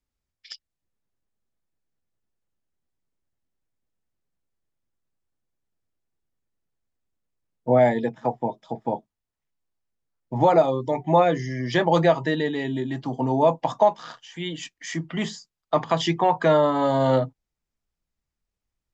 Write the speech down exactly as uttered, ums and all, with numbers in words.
Ouais, il est trop fort, trop fort. Voilà, euh, donc moi, je- j'aime regarder les, les, les les tournois. Par contre, je suis, je je suis plus un pratiquant qu'un